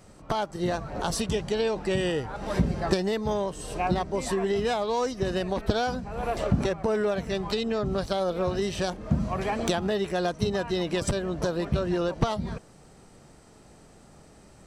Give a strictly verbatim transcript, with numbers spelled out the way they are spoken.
Patria, así que creo que tenemos la posibilidad hoy de demostrar que el pueblo argentino no está de rodillas, que América Latina tiene que ser un territorio de paz.